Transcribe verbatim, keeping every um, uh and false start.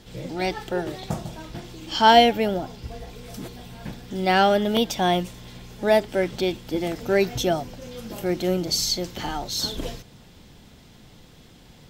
Red Bird. Hi everyone. Now in the meantime, Red Bird did, did a great job for doing the Sip House.